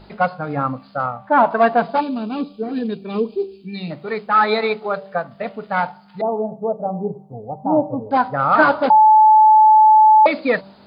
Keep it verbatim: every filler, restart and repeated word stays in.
Kas nav jāmaksā? Kā, vai tas saimā nav spēļami trauki? Nē, tur ir tā ierīkots, ka deputāts jau viens otram virsū. Nu, tā, kā tas...